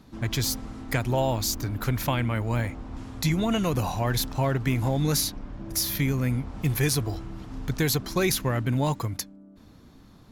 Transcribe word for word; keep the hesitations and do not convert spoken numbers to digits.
I just got lost and couldn't find my way. Do you want to know the hardest part of being homeless? It's feeling invisible. But there's a place where I've been welcomed.